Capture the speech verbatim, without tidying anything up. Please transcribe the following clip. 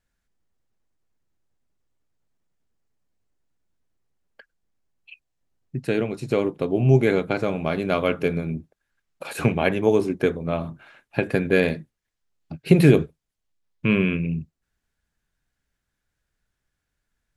진짜 이런 거 진짜 어렵다. 몸무게가 가장 많이 나갈 때는 가장 많이 먹었을 때구나 할 텐데, 힌트 좀. 음,